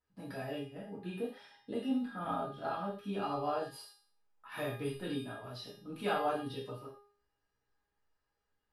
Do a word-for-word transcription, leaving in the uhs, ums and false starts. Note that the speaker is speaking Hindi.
आपने गाया ही है वो ठीक है, लेकिन हाँ, राहत की आवाज़ है, बेहतरीन आवाज़ है, उनकी आवाज़ मुझे पसंद